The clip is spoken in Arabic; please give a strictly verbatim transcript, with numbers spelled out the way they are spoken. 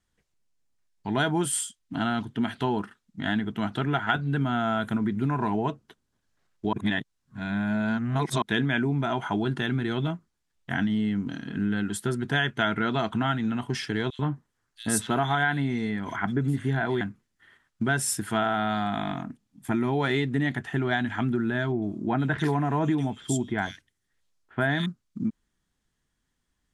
والله بص، انا كنت محتار يعني كنت محتار لحد ما كانوا بيدونا الرغبات يعني. آه، انا وصلت علم علوم بقى وحولت علم رياضه. يعني ال- الاستاذ بتاعي بتاع الرياضه اقنعني ان انا اخش رياضه. آه، الصراحه يعني حببني فيها قوي يعني. بس ف فاللي هو ايه، الدنيا كانت حلوه يعني الحمد لله و... وانا داخل وانا راضي ومبسوط يعني. فاهم.